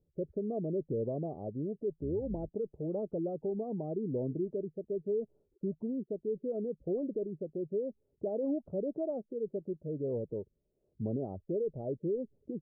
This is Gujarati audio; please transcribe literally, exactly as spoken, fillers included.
રિસેપ્શનમાં મને કહેવામાં આવ્યું કે તેઓ માત્ર થોડા કલાકોમાં મારી લોન્ડ્રી કરી શકે છે, સૂકવી શકે છે અને ફોલ્ડ કરી શકે છે. ત્યારે હું ખરેખર આશ્ચર્યચકિત થઈ ગયો હતો. મને આશ્ચર્ય થાય છે કે